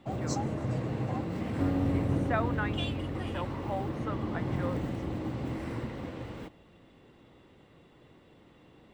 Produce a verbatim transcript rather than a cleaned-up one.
It's just, it's so nineties, it's so wholesome. I just